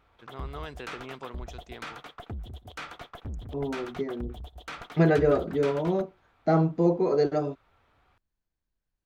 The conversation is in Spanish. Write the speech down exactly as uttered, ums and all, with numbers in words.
No, no me entretenía por mucho tiempo. Oh, entiendo. Bueno, yo, yo tampoco, de los